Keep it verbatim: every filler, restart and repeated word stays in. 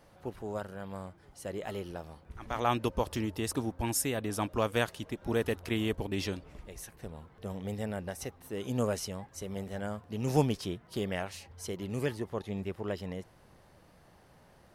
pour pouvoir vraiment c'est-à-dire aller de l'avant. En parlant d'opportunités, est-ce que vous pensez à des emplois verts qui t- pourraient être créés pour des jeunes? Exactement. Donc maintenant, dans cette innovation, c'est maintenant des nouveaux métiers qui émergent, c'est des nouvelles opportunités pour la jeunesse.